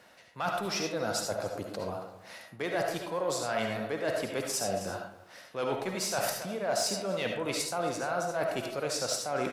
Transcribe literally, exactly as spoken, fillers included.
Matúš jedenásta kapitola. Beda ti Korozajne, beda ti Betsaida. Lebo keby sa v Týre a Sidone boli stali zázraky, ktoré sa stali